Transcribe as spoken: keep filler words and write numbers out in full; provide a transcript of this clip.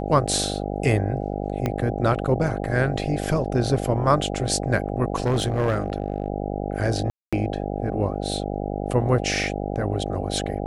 Once in, he could not go back, and he felt as if a monstrous net were closing around him, as indeed it was, from which there was no escape.